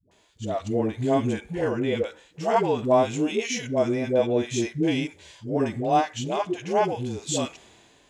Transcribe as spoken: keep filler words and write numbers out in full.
Sounds warning comes in parody of a travel advisory issued by the N double A C P, warning blacks not to travel to the Sunshine